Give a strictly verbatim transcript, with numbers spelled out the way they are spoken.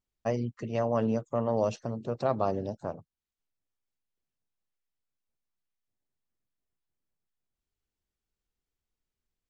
Aí criar uma linha cronológica no teu trabalho, né, cara?